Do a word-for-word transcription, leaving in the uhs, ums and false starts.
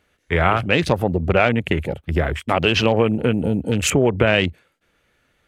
Ja. Dat is meestal van de bruine kikker. Juist. Nou, er is nog een, een, een, een soort bij